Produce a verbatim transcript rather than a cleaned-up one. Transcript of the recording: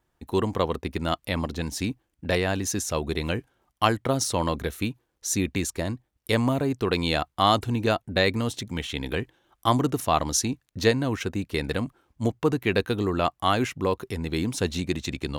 മണിക്കൂറും പ്രവർത്തിക്കുന്ന emergency, dialysis സൗകര്യങ്ങൾ, അൾട്രാസോണോഗ്രഫി, സിടി സ്കാൻ, എംആർഐ തുടങ്ങിയ ആധുനിക ഡയഗ്നോസ്റ്റിക് മെഷീനുകൾ, അമൃത് ഫാർമസി, ജൻ ഔഷധി കേന്ദ്രം, മുപ്പത് കിടക്കകളുള്ള ആയുഷ് ബ്ലോക്ക് എന്നിവയും സജ്ജീകരിച്ചിരിക്കുന്നു.